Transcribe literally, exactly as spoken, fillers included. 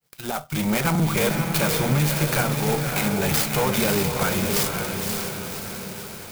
La primera mujer que asume este cargo en la historia del país.